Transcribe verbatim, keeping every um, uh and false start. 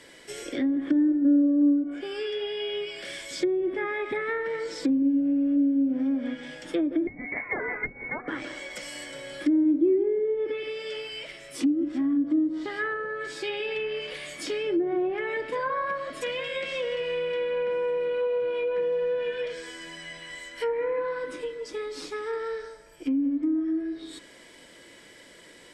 缘分不停，时代的心，借着的雨滴，轻飘着伤心，凄美而动听。而我听见下雨的声音。